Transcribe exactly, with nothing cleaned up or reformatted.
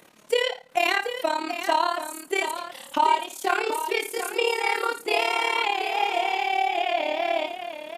Du är fantastisk, har en chans, visst smile mot dig.